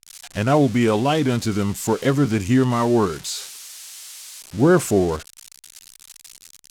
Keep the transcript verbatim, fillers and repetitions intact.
and I will be a light unto them forever that hear my words. Wherefore,